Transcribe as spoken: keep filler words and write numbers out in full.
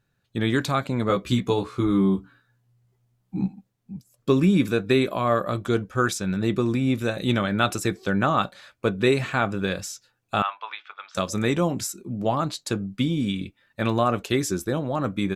You know, you're talking about people who believe that they are a good person, and they believe that, you know, and not to say that they're not, but they have this um, belief of themselves, and they don't want to be, in a lot of cases, they don't want to be the